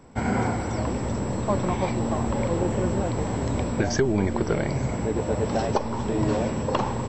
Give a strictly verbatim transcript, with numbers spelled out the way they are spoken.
Deve ser o único também.